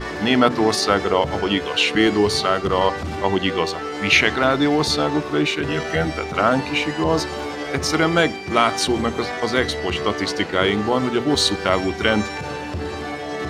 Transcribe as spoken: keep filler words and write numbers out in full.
Németországra, ahogy igaz Svédországra, ahogy igaz a visegrádi országokra is egyébként, tehát ránk is igaz. Egyszerűen meglátszódnak az, az export statisztikáinkban, hogy a hosszú távú trend